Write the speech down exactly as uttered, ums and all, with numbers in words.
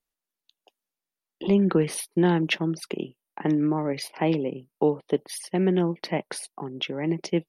Linguists Noam Chomsky and Maurice Haley authored seminal texts on generative